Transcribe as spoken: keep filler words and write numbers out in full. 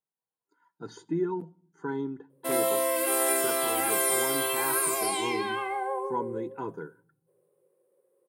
A steel-framed table separated one half of the room from the other.